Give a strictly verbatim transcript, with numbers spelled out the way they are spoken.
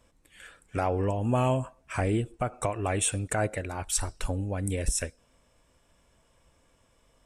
流浪貓喺北角禮信街嘅垃圾桶搵野食